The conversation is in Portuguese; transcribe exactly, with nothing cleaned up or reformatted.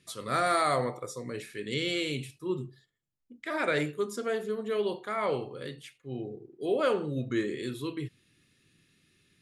nacional, uma atração mais diferente, tudo. E, cara, aí quando você vai ver onde é o local, é tipo, ou é um Uber exorbitante